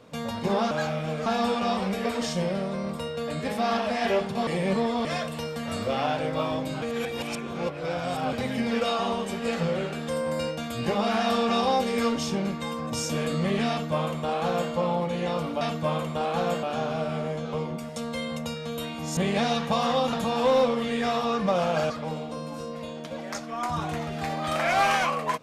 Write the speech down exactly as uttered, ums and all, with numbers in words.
No, I out on the ocean, and if I had a plan, I'd ride it on. I'd pick it all together. Go out on the ocean, and set me up on my pony, on my, on my boat. Set me up on the pony, on my boat.